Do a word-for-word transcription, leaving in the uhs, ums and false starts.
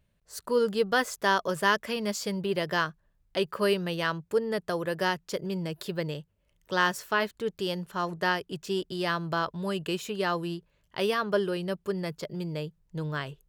ꯁ꯭ꯀꯨꯜꯒꯤ ꯕꯁꯇ ꯑꯣꯖꯥꯈꯩꯅ ꯁꯤꯟꯕꯤꯔꯒ ꯑꯩꯈꯣꯏ ꯃꯌꯥꯝ ꯄꯨꯟꯅ ꯇꯧꯔꯒ ꯆꯠꯃꯤꯟꯅꯈꯤꯕꯅꯦ, ꯀ꯭ꯂꯥꯁ ꯐꯥꯏꯞ ꯇꯨ ꯇꯦꯟ ꯐꯥꯎꯗ ꯏꯆꯦ ꯏꯌꯥꯝꯕ ꯃꯣꯏꯒꯩꯁꯨ ꯌꯥꯎꯢ, ꯑꯌꯥꯝꯕ ꯂꯣꯏꯅ ꯄꯨꯟꯅ ꯆꯠꯃꯤꯟꯅꯩ, ꯅꯨꯡꯉꯥꯏ꯫